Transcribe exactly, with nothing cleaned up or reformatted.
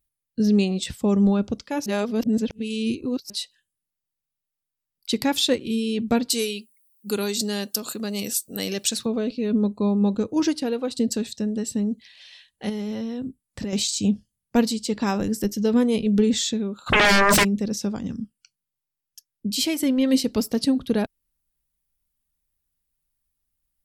zmienić formułę podcastu, i ciekawsze i bardziej groźne, to chyba nie jest najlepsze słowo, jakie mogę, mogę użyć, ale właśnie coś w ten deseń e, treści. Bardziej ciekawych zdecydowanie i bliższych zainteresowaniom. Dzisiaj zajmiemy się postacią, która